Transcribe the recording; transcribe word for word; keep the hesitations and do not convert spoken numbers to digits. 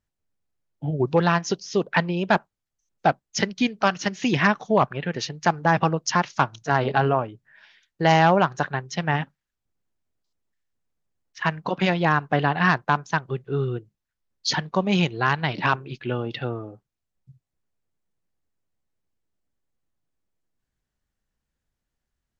โอ้โหโบราณสุดๆอันนี้แบบแบบฉันกินตอนฉันสี่ห้าขวบเงี้ยเธอแต่ฉันจำได้เพราะรสชาติฝังใจอร่อยแล้วหลังจากนั้นใช่ไหมฉันก็พยายามไปร้านอาหารตามสั่งอื่นๆฉันก็ไม่เห็นร้านไหนทำอีกเลยเธอ